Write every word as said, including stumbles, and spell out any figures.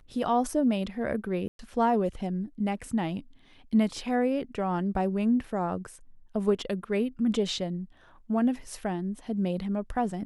He also made her agree to fly with him next night in a chariot drawn by winged frogs, of which a great magician, one of his friends, had made him a present.